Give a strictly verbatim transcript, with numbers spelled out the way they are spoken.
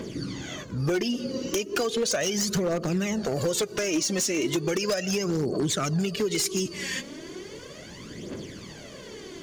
बड़ी, एक का उसमें साइज थोड़ा कम है, तो हो सकता है इसमें से जो बड़ी वाली है वो उस आदमी की हो जिसकी